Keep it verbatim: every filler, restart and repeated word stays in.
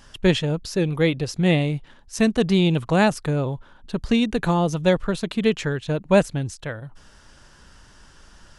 Bishops, in great dismay, sent the Dean of Glasgow to plead the cause of their persecuted church at Westminster.